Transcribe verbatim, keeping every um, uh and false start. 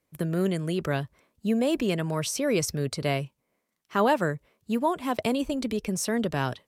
The moon in Libra, you may be in a more serious mood today. However, you won't have anything to be concerned about